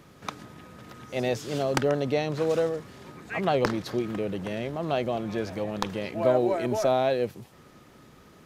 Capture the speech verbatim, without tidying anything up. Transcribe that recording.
and it's, you know, during the games or whatever, I'm not gonna be tweeting during the game. I'm not gonna just go in the game, go inside if.